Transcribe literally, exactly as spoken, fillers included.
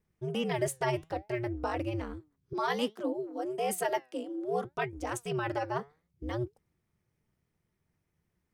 ಅಂಗಡಿ ನಡೆಸ್ತಾ ಇದ್ ಕಟ್ಟಡದ್ ಬಾಡ್ಗೆನ ಮಾಲೀಕ್ರು ಒಂದೇ ಸಲಕ್ಕೆ ಮೂರ್ ಪಟ್ ಜಾಸ್ತಿ ಮಾಡ್ದಾಗ ನಂಗ್